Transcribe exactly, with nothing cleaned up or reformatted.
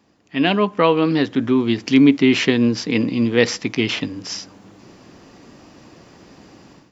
Another problem has to do with limitations in investigations.